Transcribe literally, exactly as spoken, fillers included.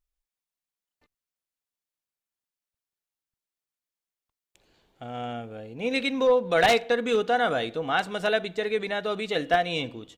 हाँ भाई, नहीं लेकिन वो बड़ा एक्टर भी होता ना भाई, तो मास मसाला पिक्चर के बिना तो अभी चलता नहीं है कुछ।